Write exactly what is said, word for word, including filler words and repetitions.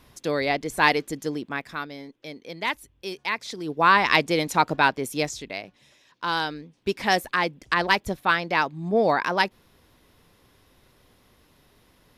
story, I decided to delete my comment. And, and that's it actually why I didn't talk about this yesterday. Um, because I, I like to find out more. I like